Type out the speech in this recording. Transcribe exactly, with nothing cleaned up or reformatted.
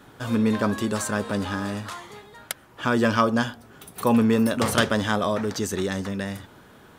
mình miền cầm thi đo sai bành hai hai dạng hai na còn mình miền đo sai bành hai là đôi chia sẻ ai chẳng đây